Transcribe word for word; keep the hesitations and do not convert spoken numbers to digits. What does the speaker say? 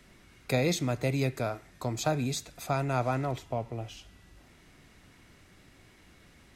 que és matèria que, com s'ha vist, fa anar avant els pobles.